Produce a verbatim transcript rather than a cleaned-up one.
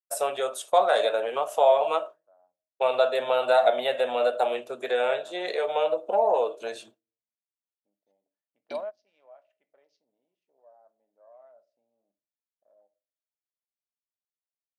de outros colegas. Da mesma forma, quando a demanda, a minha demanda está muito grande, eu mando para outros. Então, assim, eu acho que para esse nicho, a melhor, assim,